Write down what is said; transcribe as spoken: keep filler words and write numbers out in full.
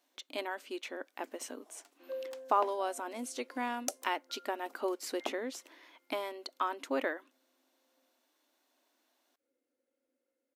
in our future episodes. Follow us on Instagram at Chicana Code Switchers and on Twitter